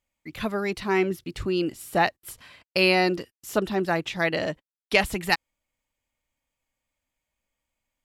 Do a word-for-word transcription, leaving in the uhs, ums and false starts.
recovery times between sets, and sometimes I try to guess exactly